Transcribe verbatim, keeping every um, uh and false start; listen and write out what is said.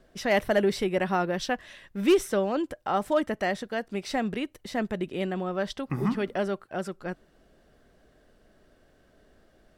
saját felelősségére hallgassa. Viszont a folytatásokat még sem Brit, sem pedig én nem olvastuk, uh-huh. úgyhogy azok, azokat